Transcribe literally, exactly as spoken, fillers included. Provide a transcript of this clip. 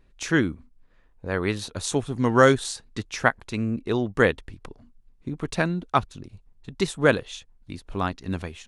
True, there is a sort of morose, detracting, ill-bred people who pretend utterly to disrelish these polite innovations.